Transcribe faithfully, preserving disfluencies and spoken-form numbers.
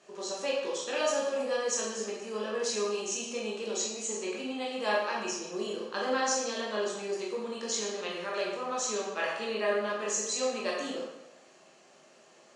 grupos afectos, pero las autoridades han desmentido la versión e insisten en que los índices de criminalidad han disminuido. Además, señalan a los medios de comunicación de manejar la información para generar una percepción negativa.